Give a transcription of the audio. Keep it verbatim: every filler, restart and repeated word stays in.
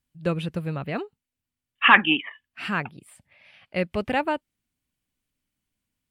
Dobrze to wymawiam? Haggis. Haggis. Potrawa